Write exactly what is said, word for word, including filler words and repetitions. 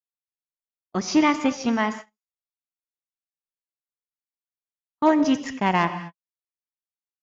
お知らせします。本日から